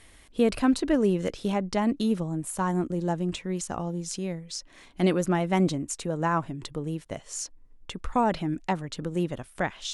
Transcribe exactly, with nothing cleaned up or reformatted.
He had come to believe that he had done evil in silently loving Teresa all these years, and it was my vengeance to allow him to believe this, to prod him ever to believe it afresh.